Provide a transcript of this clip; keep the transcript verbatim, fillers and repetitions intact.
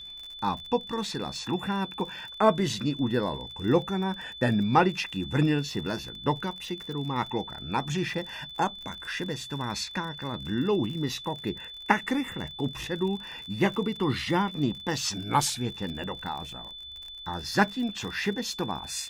a poprosila sluchátko, aby z ní udělalo klokana. Ten maličký vrnil si vlezl do kapsy, kterou má klokan na břiše, a pak Šebestová skákala dlouhými skoky tak rychle kupředu, jako by to žádný pes na světě nedokázal. A zatímco Šebestová s